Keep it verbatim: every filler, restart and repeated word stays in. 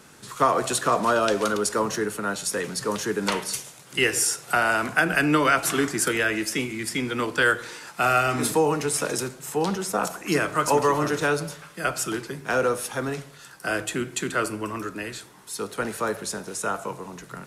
It just caught my eye when I was going through the financial statements, going through the notes. Yes, um, and, and no, absolutely. So yeah, you've seen you've seen the note there. Um, four hundred. Is it four hundred staff? Yeah, approximately over a hundred thousand. Yeah, absolutely. Out of how many? Uh, two two thousand one hundred and eight. So twenty five percent of staff over a hundred grand.